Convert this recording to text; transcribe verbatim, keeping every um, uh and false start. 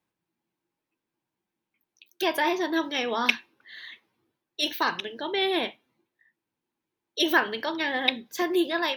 แกจะให้ฉันทำไงวะอีกฝั่งหนึ่งก็แม่อีกฝั่งหนึ่งก็งานฉันทิ้งอะไร